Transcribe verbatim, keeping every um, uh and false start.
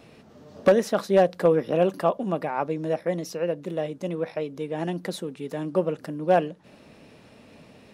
badi shakhsiyaadka uu xilalka u magacaabay madaxweyne Saciid Cabdullaahi Dani waxay deegaanaan ka soo jeedaan gobolka Nugaal